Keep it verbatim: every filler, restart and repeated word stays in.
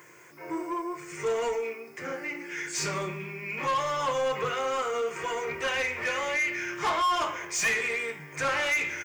风睇什麼不放低，舉可徹底。